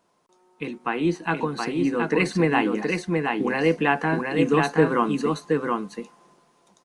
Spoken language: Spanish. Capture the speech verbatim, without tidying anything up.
El país ha conseguido tres medallas, tres medallas, una de plata una de y, dos de bronce, y dos de bronce.